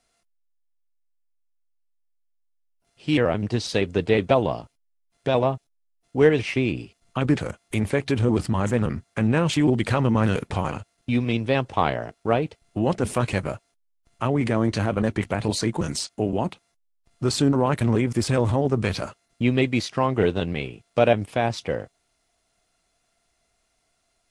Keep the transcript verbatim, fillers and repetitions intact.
Here I'm to save the day. Bella. Bella? Where is she? I bit her, infected her with my venom, and now she will become a minor-pyre. You mean vampire, right? What the fuck ever. Are we going to have an epic battle sequence, or what? The sooner I can leave this hellhole the better. You may be stronger than me, but I'm faster.